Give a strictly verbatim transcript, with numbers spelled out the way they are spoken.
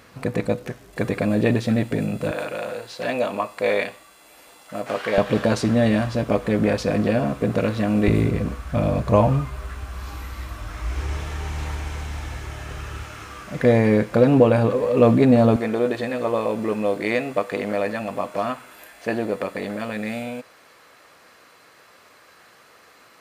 ketika ketikkan aja di sini Pinterest. Saya nggak pakai nggak pakai aplikasinya ya, saya pakai biasa aja Pinterest yang di uh, Chrome. Oke, kalian boleh login ya, login dulu di sini. Kalau belum login, pakai email aja nggak apa-apa. Saya juga pakai email ini.